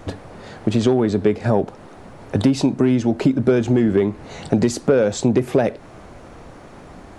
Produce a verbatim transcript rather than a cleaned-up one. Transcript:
which is always a big help. A decent breeze will keep the birds moving and disperse and deflect